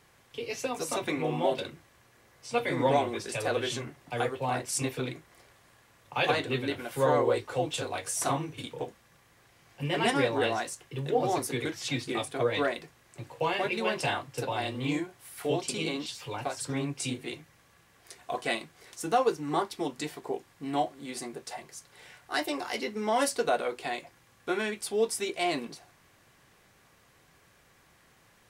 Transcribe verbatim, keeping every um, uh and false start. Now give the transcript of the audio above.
Get yourself something, something more modern. There's nothing wrong, wrong with this television, I replied sniffily. I don't, I don't live, live in a throwaway culture like some people. And then, and then I realised it was, was a good excuse to upgrade, upgrade and quietly, quietly went out to buy a new forty inch flat-screen T V. Okay, so that was much more difficult not using the text. I think I did most of that okay, but maybe towards the end.